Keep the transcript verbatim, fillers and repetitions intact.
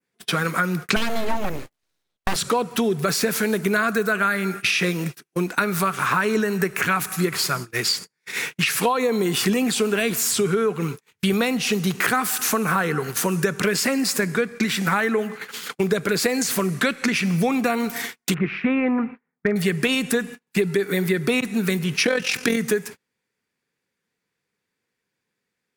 zu einem, einem kleinen Jungen, was Gott tut, was er für eine Gnade da rein schenkt und einfach heilende Kraft wirksam lässt. Ich freue mich, links und rechts zu hören, wie Menschen die Kraft von Heilung, von der Präsenz der göttlichen Heilung und der Präsenz von göttlichen Wundern, die geschehen, wenn wir beten, wir, wenn wir beten, wenn die Church betet.